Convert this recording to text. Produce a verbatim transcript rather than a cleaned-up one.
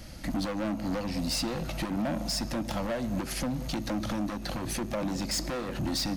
que nous avons un pouvoir judiciaire. Actuellement, c'est un travail de fond qui est en train d'être fait par les experts de ces